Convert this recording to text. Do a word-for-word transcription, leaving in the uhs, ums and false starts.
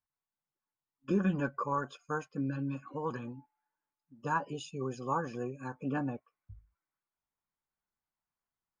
Given the Court's First Amendment holding, that issue is largely academic.